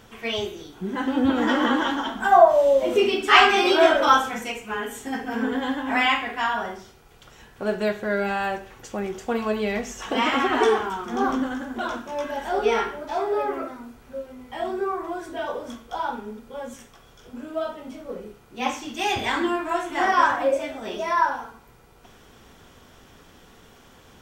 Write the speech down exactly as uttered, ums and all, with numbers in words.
Crazy. Oh! If you could I did Eagle Falls for six months. Right after college. I lived there for uh, twenty, twenty-one years. Wow. Eleanor, yeah. Eleanor, Eleanor Roosevelt was um was grew up in Tivoli. Yes, she did. Eleanor Roosevelt yeah, grew up in Tivoli. Yeah.